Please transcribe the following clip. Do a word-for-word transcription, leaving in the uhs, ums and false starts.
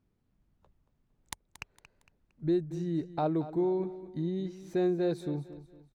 Beji aluku i senzesu.